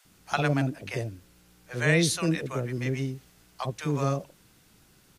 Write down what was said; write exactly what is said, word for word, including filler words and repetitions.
Parliament again. Very soon it will be maybe October